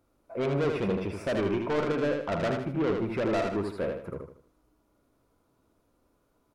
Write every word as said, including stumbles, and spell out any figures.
È invece necessario ricorrere ad antibiotici a largo spettro.